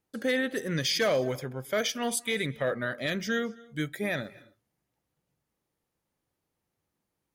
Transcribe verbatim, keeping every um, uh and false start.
participated in the show with her professional skating partner Andrew Buchanan.